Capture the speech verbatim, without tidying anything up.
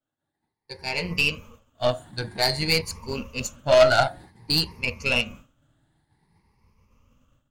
The current Dean of the graduate school is Paula D. McLean.